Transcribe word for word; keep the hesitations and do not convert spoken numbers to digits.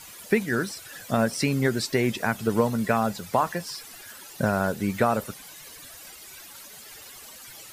figures uh, seen near the stage after the Roman gods of Bacchus, uh, the god of